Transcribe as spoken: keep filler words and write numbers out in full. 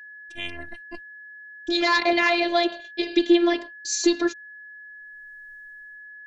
Yeah, and I like, it became like super